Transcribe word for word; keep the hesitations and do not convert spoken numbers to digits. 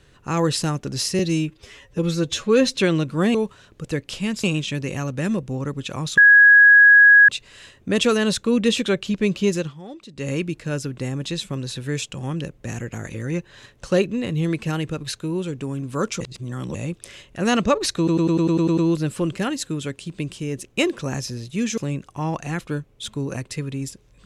hours south of the city. There was a twister in LaGrange, but they're canceling near the Alabama border, which also. Metro Atlanta school districts are keeping kids at home today because of damages from the severe storm that battered our area. Clayton and Henry County Public Schools are doing virtual learning. Atlanta Public Schools and Fulton County Schools are keeping kids in classes as usual, all after school activities